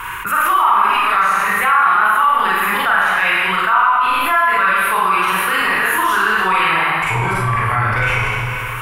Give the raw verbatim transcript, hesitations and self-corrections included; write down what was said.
За словами Ігора Шахетзяна, на Свободниці, Будачка і Кулика ініціатива військової частини, де служили воїни.